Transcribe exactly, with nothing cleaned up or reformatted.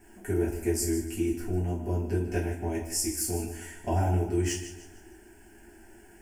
A következő két hónapban döntenek majd Szikszón a állandó is